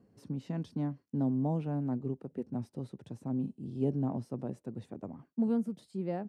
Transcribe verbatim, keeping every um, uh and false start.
miesięcznie, no może na grupę piętnaście osób czasami jedna osoba jest tego świadoma. Mówiąc uczciwie,